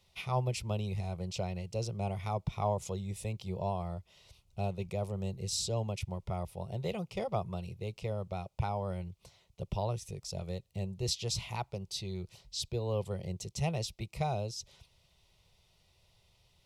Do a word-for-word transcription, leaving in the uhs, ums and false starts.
how much money you have in China. It doesn't matter how powerful you think you are. Uh, the government is so much more powerful, and they don't care about money. They care about power and the politics of it. And this just happened to spill over into tennis because